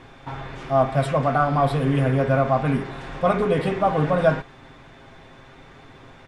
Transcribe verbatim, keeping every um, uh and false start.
ફેસલો પટાવવામાં આવશે એવી હૈયા તરફ આપેલી, પરંતુ લેખિતમાં કોઈપણ જાત